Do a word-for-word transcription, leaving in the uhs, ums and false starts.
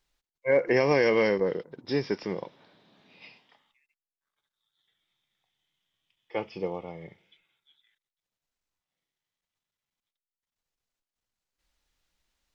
え、やばいやばいやばいやばい。人生詰むわ。ガチで笑えん。